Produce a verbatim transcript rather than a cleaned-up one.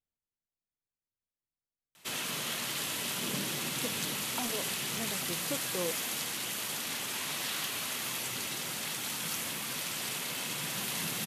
あの、なんだっけ、ちょっと、